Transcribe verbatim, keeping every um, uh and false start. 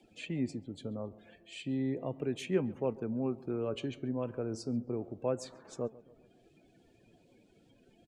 și instituțional. Și apreciem foarte mult acești primari care sunt preocupați să